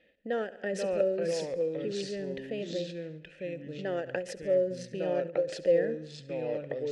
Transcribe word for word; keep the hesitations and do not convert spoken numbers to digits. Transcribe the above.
Not, I suppose, Not, I suppose, he resumed faintly. Resumed faintly. Not, I suppose, beyond despair. Beyond